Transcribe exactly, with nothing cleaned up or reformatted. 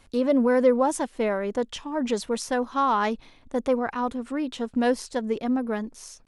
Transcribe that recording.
Even where there was a ferry, the charges were so high that they were out of reach of most of the immigrants.